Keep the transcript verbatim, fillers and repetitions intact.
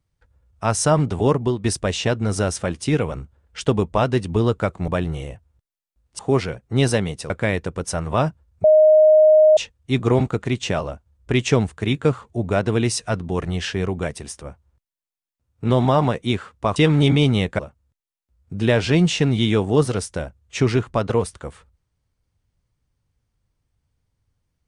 А сам двор был беспощадно заасфальтирован, чтобы падать было как можно больнее. Схоже, не заметил какая-то пацанва и громко кричала, причем в криках угадывались отборнейшие ругательства. Но мама их, тем не менее, кала. Для женщин ее возраста, чужих подростков,